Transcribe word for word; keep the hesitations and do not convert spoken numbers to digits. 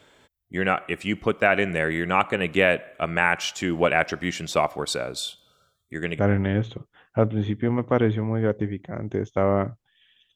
You're not, if you put that in there, you're not going to get a match to what attribution software says. You're going to Claro, Ernesto. Al principio me pareció muy gratificante. Estaba